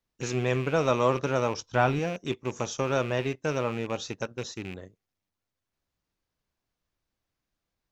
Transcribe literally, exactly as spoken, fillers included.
És membre de l'Ordre d'Austràlia i professora emèrita de la Universitat de Sydney.